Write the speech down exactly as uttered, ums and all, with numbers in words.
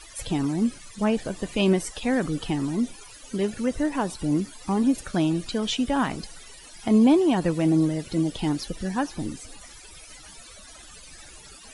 Cameron, wife of the famous Caribou Cameron, lived with her husband on his claim till she died, and many other women lived in the camps with their husbands.